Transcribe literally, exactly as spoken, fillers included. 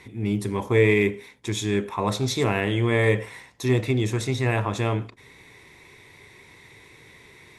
你怎么会就是跑到新西兰？因为之前听你说新西兰好像